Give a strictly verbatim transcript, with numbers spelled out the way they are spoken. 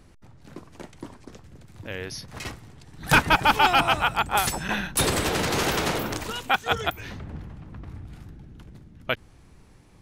There it is. Stop shooting me!